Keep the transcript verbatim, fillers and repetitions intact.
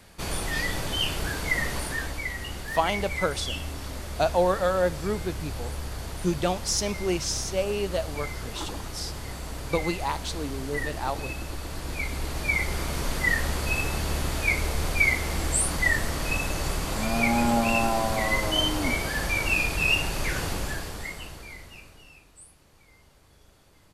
Find a person uh, or, or a group of people who don't simply say that we're Christians, but we actually live it out with them.